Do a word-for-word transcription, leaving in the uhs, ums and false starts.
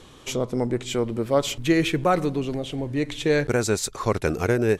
się na tym obiekcie odbywać. Dzieje się bardzo dużo w naszym obiekcie. Prezes Horten Areny